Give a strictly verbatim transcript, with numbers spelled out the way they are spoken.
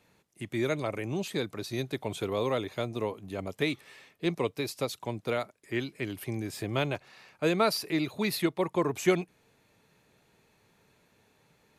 y pidieran la renuncia del presidente conservador Alejandro Giammattei en protestas contra él el fin de semana. Además, el juicio por corrupción